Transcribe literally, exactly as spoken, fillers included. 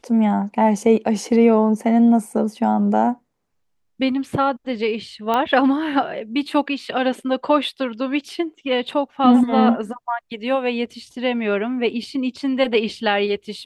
Tüm ya. Her şey aşırı yoğun. Senin nasıl şu anda? Benim sadece iş var ama birçok iş arasında koşturduğum için e, çok Hı fazla hı. zaman gidiyor ve yetiştiremiyorum ve işin içinde de işler